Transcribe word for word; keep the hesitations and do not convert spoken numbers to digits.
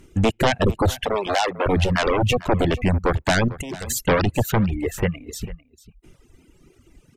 Dica ricostruì l'albero genealogico delle più importanti e storiche famiglie senesi.